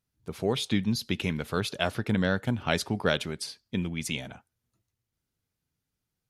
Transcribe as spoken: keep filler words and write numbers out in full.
The four students became the first African American high school graduates in Louisiana.